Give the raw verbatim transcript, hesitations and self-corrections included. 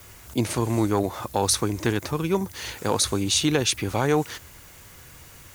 informują o swoim terytorium, o swojej sile, śpiewają.